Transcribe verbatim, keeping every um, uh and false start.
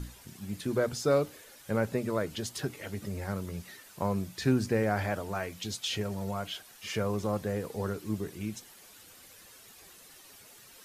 YouTube episode, and I think it like just took everything out of me. On Tuesday, I had to like just chill and watch shows all day, order Uber Eats.